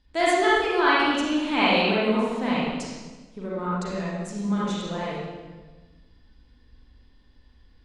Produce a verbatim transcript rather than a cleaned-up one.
"There's nothing like eating hay when you're faint," he remarked to her as he munched away.